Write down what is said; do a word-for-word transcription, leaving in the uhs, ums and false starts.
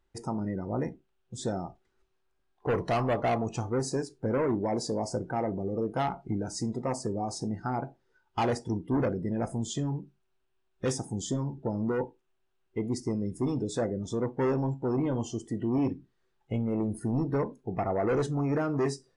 esta manera, ¿vale? O sea, cortando acá muchas veces, pero igual se va a acercar al valor de K y la asíntota se va a asemejar a la estructura que tiene la función, esa función cuando X tiende a infinito. O sea que nosotros podemos, podríamos sustituir en el infinito, o para valores muy grandes,